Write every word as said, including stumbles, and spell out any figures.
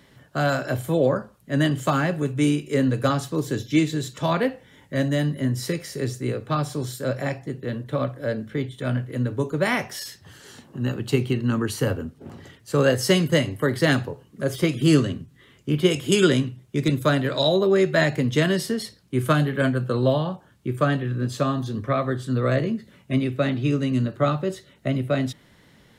uh, four. And then five would be in the Gospels as Jesus taught it. And then in six as the apostles uh, acted and taught and preached on it in the book of Acts. And that would take you to number seven. So that same thing. For example, let's take healing. You take healing, you can find it all the way back in Genesis. You find it under the law. You find it in the Psalms and Proverbs and the writings. And you find healing in the prophets. And you find